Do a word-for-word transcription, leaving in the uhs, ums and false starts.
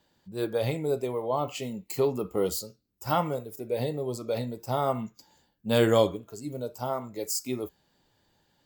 the behemoth that they were watching killed a person, tamen, if the behemoth was a behemoth tam, nerogan, because even a tam gets skila.